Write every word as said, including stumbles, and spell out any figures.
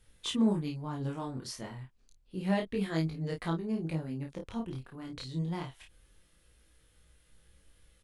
Each morning while Laurent was there, he heard behind him the coming and going of the public who entered and left.